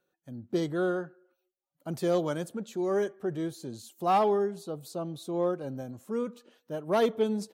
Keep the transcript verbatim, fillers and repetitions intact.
and bigger, until when it's mature it produces flowers of some sort and then fruit that ripens